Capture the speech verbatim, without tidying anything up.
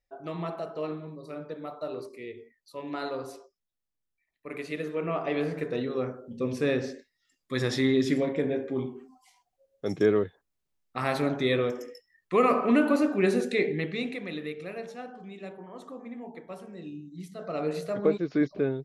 no mata a todo el mundo, solamente mata a los que son malos. Porque si eres bueno, hay veces que te ayuda. Entonces, pues así es igual que Deadpool. Antihéroe. Ajá, es un antihéroe. Bueno, una cosa curiosa es que me piden que me le declare al S A T, pues ni la conozco, mínimo que pasen el lista para ver si está muy... ¿Cuánto estuviste?